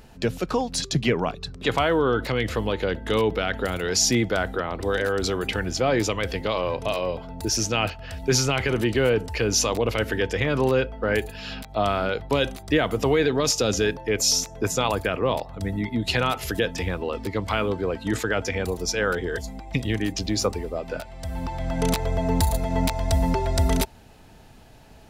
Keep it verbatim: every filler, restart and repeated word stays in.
difficult to get right. If I were coming from like a Go background or a C background where errors are returned as values, I might think, uh-oh, uh-oh, this is not this is not going to be good, because uh, what if I forget to handle it, right? Uh, but yeah, but the way that Rust does it, it's it's not like that at all. I mean, you, you cannot forget to handle it. The compiler will be like, you forgot to handle this error here. You need to do something about that.